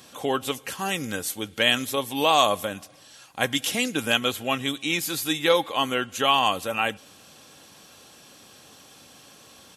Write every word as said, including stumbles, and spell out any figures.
cords of kindness with bands of love, and I became to them as one who eases the yoke on their jaws, and I